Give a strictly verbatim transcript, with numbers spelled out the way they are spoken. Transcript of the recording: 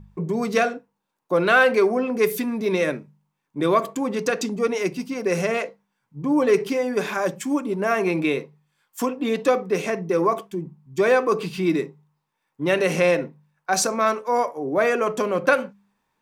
duujal ko naange wulnge findini en nde waktuuji tati joni e kikiiɗe hee duule keewi haa cuuɗi naange nge fuɗɗii toɓde hedde waktu joyaɓo kikiiɗe. Nyande heen asamaan o waylotono tan